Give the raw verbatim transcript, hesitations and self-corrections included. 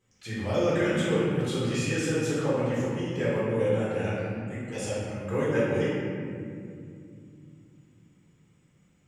De er meget at køre en tur, men som de siger selv, så kommer de forbi der, hvor du er, når det er, ik? Altså, I'm going that way.